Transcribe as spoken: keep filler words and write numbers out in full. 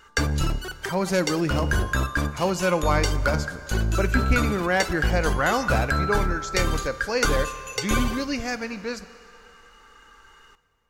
How is that really helpful? How is that a wise investment? But if you can't even wrap your head around that, if you don't understand what's at play there, do you really have any business?